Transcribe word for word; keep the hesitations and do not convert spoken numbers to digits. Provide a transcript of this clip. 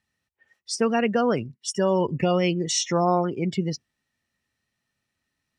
still got it going, still going strong into this